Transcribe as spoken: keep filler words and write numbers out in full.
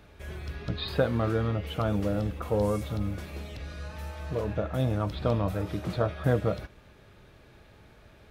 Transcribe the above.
I just sit in my room and I try and learn chords and a little bit. I mean, I'm still not a very good guitar player, but